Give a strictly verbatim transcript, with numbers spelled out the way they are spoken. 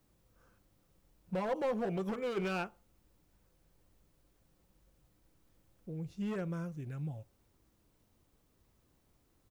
หมอมองผมเป็นคนอื่นนะคงเหี้ยมากสินะหมอ